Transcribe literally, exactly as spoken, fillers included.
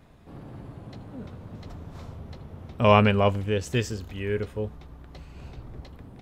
Oh, I'm in love with this. This is beautiful.